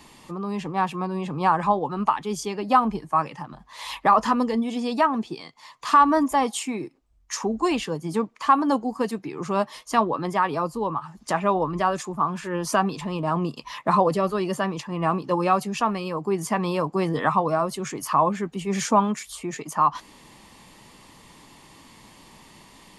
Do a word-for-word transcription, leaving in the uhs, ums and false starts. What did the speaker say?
什么东西什么样，什么东西什么样，然后我们把这些个样品发给他们，然后他们根据这些样品，他们再去橱柜设计，就他们的顾客，就比如说像我们家里要做嘛，假设我们家的厨房是三米乘以两米，然后我就要做一个三米乘以两米的，我要求上面也有柜子，下面也有柜子，然后我要求水槽是必须是双区水槽。